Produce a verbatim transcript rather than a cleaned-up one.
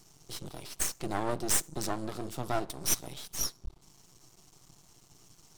Rechts, genauer des besonderen Verwaltungsrechts.